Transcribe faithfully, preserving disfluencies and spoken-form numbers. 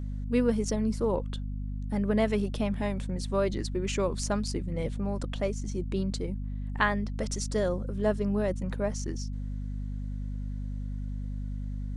We were his only thought, and whenever he came home from his voyages we were sure of some souvenir from all the places he had been to, and, better still, of loving words and caresses.